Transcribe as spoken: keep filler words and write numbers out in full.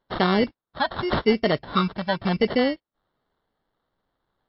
five. Hot to soup at a comfortable temperature.